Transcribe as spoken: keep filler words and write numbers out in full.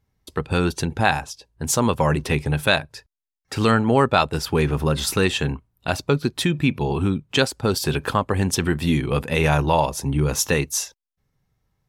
proposed and passed, and some have already taken effect. To learn more about this wave of legislation, I spoke to two people who just posted a comprehensive review of A I laws in U S states.